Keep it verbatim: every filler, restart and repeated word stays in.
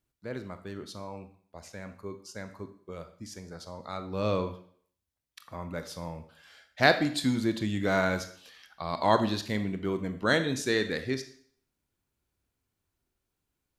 That is my favorite song by Sam Cooke. Sam Cooke, uh, he sings that song. I love um, that song. Happy Tuesday to you guys. Uh, Aubrey just came in the building. Brandon said that his